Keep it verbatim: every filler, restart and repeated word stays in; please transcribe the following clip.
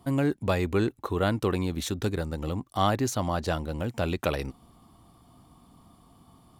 നിങ്ങൾ ബൈബിൾ, ഖുർആൻ തുടങ്ങിയ വിശുദ്ധഗ്രന്ഥങ്ങളും ആര്യസമാജാംഗങ്ങൾ തള്ളിക്കളയുന്നു.